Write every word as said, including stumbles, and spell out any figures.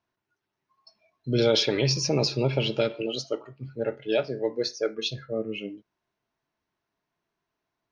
В ближайшие месяцы нас вновь ожидает множество крупных мероприятий в области обычных вооружений.